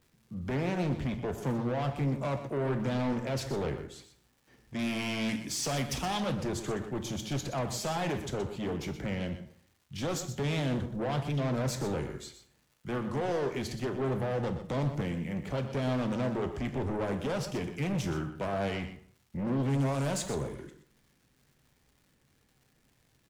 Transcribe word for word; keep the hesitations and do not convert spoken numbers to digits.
banning people from walking up or down escalators. The Saitama district, which is just outside of Tokyo, Japan, just banned walking on escalators. Their goal is to get rid of all the bumping and cut down on the number of people who, I guess, get injured by moving on escalators.